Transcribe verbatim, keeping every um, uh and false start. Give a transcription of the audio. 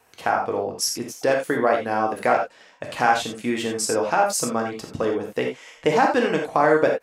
capital. It's it's debt free right now. They've got a cash infusion, so they'll have some money to play with. They they have been an acquirer, but